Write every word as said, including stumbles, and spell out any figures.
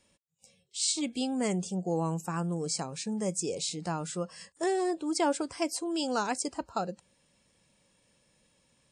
士兵们听国王发怒，小声地解释道说，嗯，独角兽太聪明了，而且它跑得